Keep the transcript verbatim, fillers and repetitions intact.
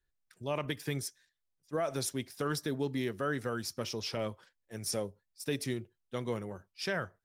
A lot of big things throughout this week. Thursday will be a very, very special show. And so stay tuned. Don't go anywhere. Share.